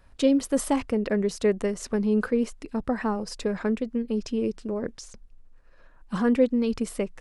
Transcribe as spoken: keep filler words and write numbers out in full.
James the Second understood this when he increased the upper house to one hundred eighty-eight lords. one hundred eighty-six